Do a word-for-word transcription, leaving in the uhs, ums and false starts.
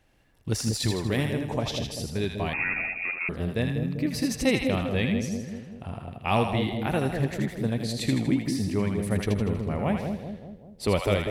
listens to a random question submitted by and then gives his take on things. Uh, I'll be out of the country for the next two weeks enjoying the French Open with my wife, so I thought I'd